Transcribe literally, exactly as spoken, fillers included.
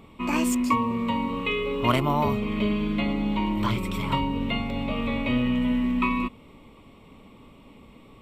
大好き。俺も大好きだよ。